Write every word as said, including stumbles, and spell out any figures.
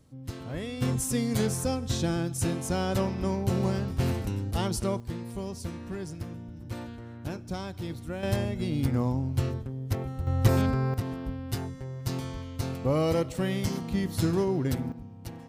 I ain't seen the sunshine since I don't know when. I'm stuck in Folsom Prison and time keeps dragging on. But a train keeps a rolling